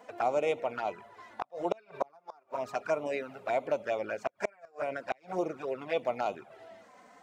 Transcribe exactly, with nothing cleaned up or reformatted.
தவறே பண்ணாது. அப்போ உடல் பலமா இருக்கும். சர்க்கரை நோய் வந்து பயப்பட தேவையில்லை. சர்க்கரை எனக்கு ஐநூறுக்கு ஒண்ணுமே பண்ணாது.